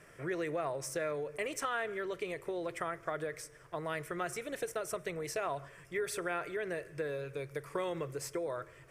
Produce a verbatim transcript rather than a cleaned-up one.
really well. So anytime you're looking at cool electronic projects online from us, even if it's not something we sell, you're surround you're in the, the, the, the Chrome of the store.